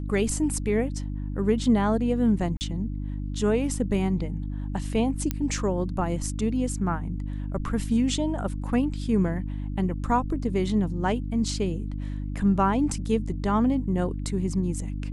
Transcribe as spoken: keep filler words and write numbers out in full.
grace in spirit, originality of invention, joyous abandon, a fancy controlled by a studious mind, a profusion of quaint humor, and a proper division of light and shade, combine to give the dominant note to his music.